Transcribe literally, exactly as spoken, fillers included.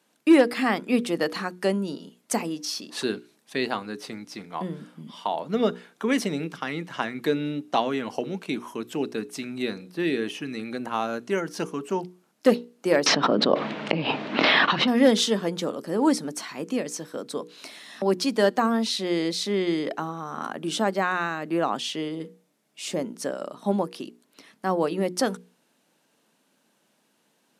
越看越觉得他跟你在一起是非常的亲近哦。嗯嗯、好，那么可不可以请您谈一谈跟导演侯木 K 合作的经验？这也是您跟他第二次合作？对，第二次合作。哎，好像认识很久了，可是为什么才第二次合作？我记得当时是啊、呃，吕少佳吕老师选择侯木 K， 那我因为正